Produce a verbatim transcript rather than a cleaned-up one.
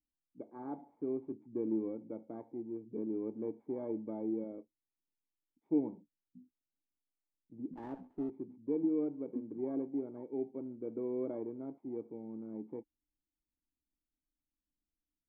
The app shows it's delivered, the package is delivered. Let's say I buy a phone. The app says it's delivered, but in reality, when I open the door, I did not see a phone. I check